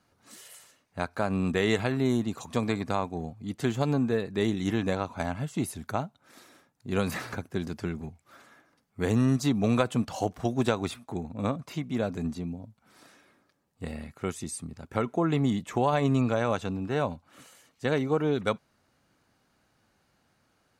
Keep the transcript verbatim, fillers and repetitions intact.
약간 내일 할 일이 걱정되기도 하고 이틀 쉬었는데 내일 일을 내가 과연 할 수 있을까? 이런 생각들도 들고 왠지 뭔가 좀 더 보고 자고 싶고 어? 티비라든지 뭐 예, 그럴 수 있습니다. 별꼴님이 좋아인인가요? 하셨는데요. 제가 이거를 몇